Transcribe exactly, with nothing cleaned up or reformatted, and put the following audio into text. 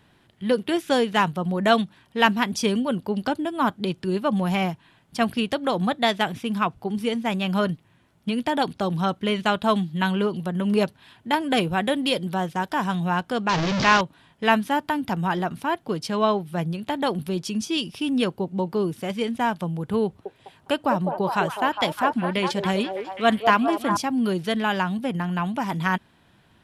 Lượng tuyết rơi giảm vào mùa đông, làm hạn chế nguồn cung cấp nước ngọt để tưới vào mùa hè, trong khi tốc độ mất đa dạng sinh học cũng diễn ra nhanh hơn. Những tác động tổng hợp lên giao thông, năng lượng và nông nghiệp đang đẩy hóa đơn điện và giá cả hàng hóa cơ bản lên cao, làm gia tăng thảm họa lạm phát của châu Âu và những tác động về chính trị khi nhiều cuộc bầu cử sẽ diễn ra vào mùa thu. Kết quả một cuộc khảo sát tại Pháp mới đây cho thấy gần tám mươi phần trăm người dân lo lắng về nắng nóng và hạn hán.